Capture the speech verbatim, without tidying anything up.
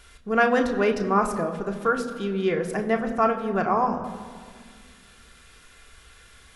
When I went away to Moscow for the first few years, I never thought of you at all.